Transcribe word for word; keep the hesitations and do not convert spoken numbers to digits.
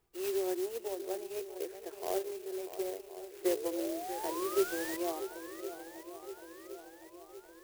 ایرانی به عنوان یک افتخار میدونه که سومین خلیج دنیا